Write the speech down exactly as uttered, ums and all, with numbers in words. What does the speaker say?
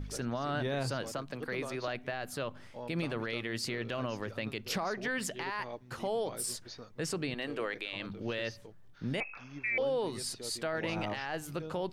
six and one, yeah. so, something crazy like that. So give me the Raiders here. Don't overthink it. Chargers at Colts. This will be an indoor game with Nick Foles starting wow. as the Colts